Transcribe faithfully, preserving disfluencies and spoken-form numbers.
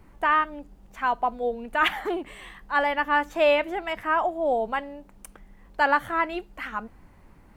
จ้างชาวประมงจ้างอะไรนะคะเชฟใช่ไหมคะโอ้โหมันแต่ราคานี้ถาม